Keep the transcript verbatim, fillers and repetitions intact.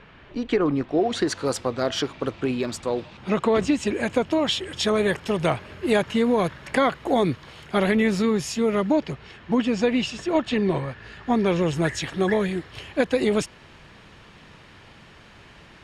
і кіраўнікоў сельскагаспадарчых прадпрыемстваў. Руководитель – это тоже человек труда. И от его, как он организует всю работу, будет зависеть очень много. Он должен знать технологию. Это и